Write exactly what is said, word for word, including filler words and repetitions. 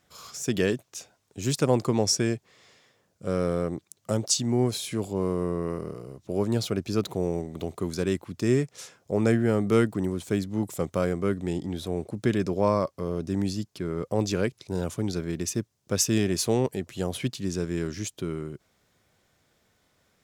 Seagate. Juste avant de commencer, euh, un petit mot sur, euh, pour revenir sur l'épisode qu'on, donc, que vous allez écouter. On a eu un bug au niveau de Facebook, enfin pas un bug, mais ils nous ont coupé les droits euh, des musiques euh, en direct. La dernière fois, ils nous avaient laissé passer les sons et puis ensuite, ils les avaient juste... Euh,